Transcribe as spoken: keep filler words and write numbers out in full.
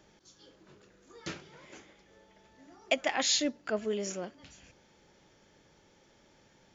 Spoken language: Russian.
это ошибка вылезла